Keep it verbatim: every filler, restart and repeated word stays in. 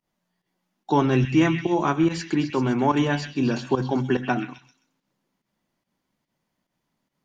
Con el tiempo había escrito memorias y las fue completando.